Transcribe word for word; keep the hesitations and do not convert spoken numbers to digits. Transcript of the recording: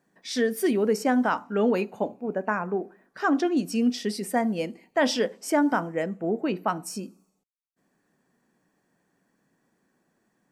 使自由的香港沦为恐怖的大陆。抗争已经持续三年，但是香港人不会放弃。